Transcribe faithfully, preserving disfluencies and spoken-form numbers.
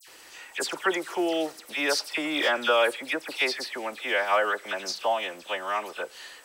It's a pretty cool D S P, and uh, if you get the K sixty-one P, I highly recommend installing it and playing around with it.